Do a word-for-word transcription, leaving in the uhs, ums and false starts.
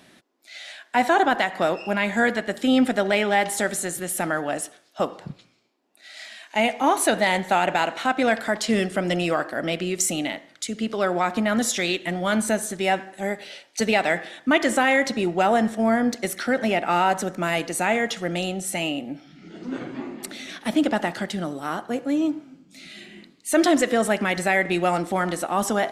I thought about that quote when I heard that the theme for the lay-led services this summer was hope. I also then thought about a popular cartoon from The New Yorker. Maybe you've seen it. Two people are walking down the street and one says to the other, to the other, "My desire to be well-informed is currently at odds with my desire to remain sane." I think about that cartoon a lot lately. Sometimes it feels like my desire to be well-informed is also at